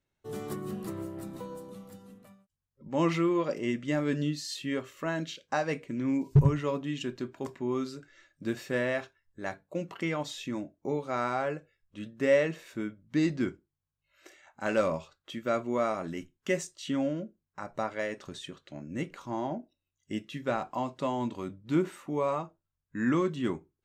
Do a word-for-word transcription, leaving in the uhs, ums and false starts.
Bonjour et bienvenue sur French avec nous. Aujourd'hui, je te propose de faire la compréhension orale du DELF B deux. Alors, tu vas voir les questions apparaître sur ton écran et tu vas entendre deux fois l'audio.